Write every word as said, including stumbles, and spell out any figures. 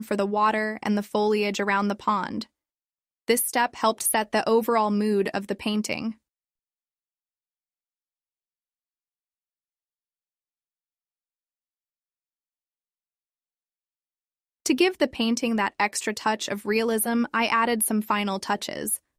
for the water and the foliage around the pond. This step helped set the overall mood of the painting. To give the painting that extra touch of realism, I added some final touches,